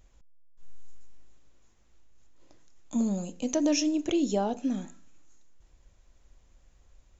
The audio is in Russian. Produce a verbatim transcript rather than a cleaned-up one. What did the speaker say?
ой это даже неприятно